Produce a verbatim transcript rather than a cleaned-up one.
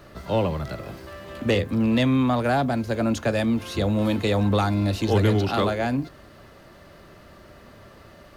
Hola, bona tarda. Bé, anem al gra, abans de que no ens quedem, si hi ha un moment que hi ha un blanc així d'aquests elegants.